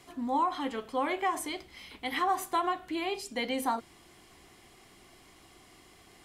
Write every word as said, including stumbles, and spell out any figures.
more hydrochloric acid and have a stomach pH that is a